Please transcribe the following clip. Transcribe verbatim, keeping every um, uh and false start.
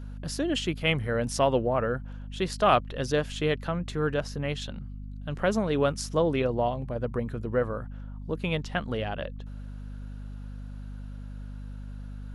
As soon as she came here and saw the water, she stopped as if she had come to her destination, and presently went slowly along by the brink of the river, looking intently at it.